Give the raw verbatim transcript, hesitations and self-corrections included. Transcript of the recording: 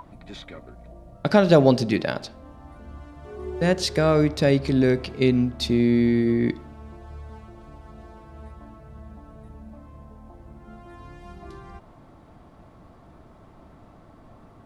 discovered. I kind of don't want to do that. Let's go take a look into...